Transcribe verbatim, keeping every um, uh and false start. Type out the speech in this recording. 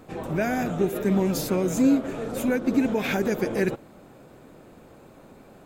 و گفتمان سازی صورت بگیره با هدف ارتقاء